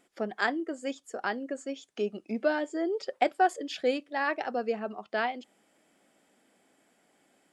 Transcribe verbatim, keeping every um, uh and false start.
von Angesicht zu Angesicht gegenüber sind, etwas in Schräglage, aber wir haben auch da entsch